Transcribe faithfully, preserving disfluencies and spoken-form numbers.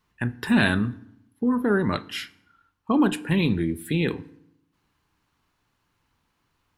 And ten for very much. How much pain do you feel?